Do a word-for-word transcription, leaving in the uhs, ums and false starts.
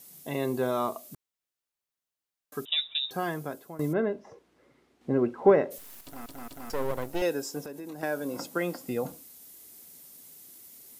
and uh, for time, about twenty minutes, and it would quit. So what I did is, since I didn't have any spring steel,